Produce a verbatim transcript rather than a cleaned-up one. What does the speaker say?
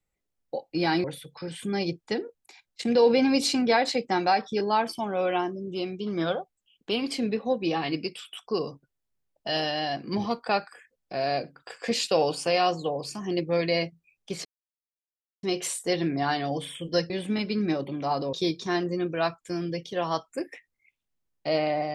O- Yani kursu, kursuna gittim. Şimdi o benim için gerçekten belki yıllar sonra öğrendim diye mi bilmiyorum. Benim için bir hobi yani bir tutku. Ee, muhakkak e, kış da olsa yaz da olsa hani böyle gitmek isterim yani o suda yüzme bilmiyordum daha doğrusu ki kendini bıraktığındaki rahatlık.